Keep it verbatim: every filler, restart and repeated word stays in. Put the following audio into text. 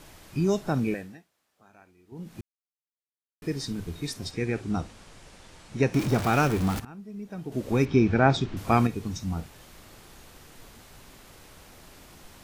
ή όταν λένε παραλυρούν η συμμετοχή στα σχέδια του ΝΑΤΟ. Γιατί, για παράδειγμα, αν δεν ήταν το ΚΚΕ και η δράση του ΠΑΜΕ και των Σωμάτων,